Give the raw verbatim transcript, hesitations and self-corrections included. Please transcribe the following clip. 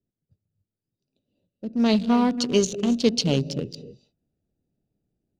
But my heart is agitated.